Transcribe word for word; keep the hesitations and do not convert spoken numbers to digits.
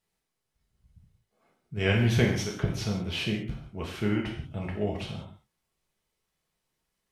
The only things that concerned the sheep were food and water.